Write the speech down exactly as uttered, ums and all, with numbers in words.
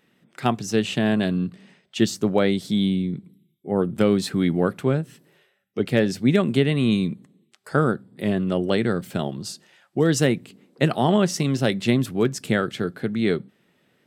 composition and just the way he, or those who he worked with, because we don't get any Kurt in the later films. Whereas like, it almost seems like James Woods' character could be a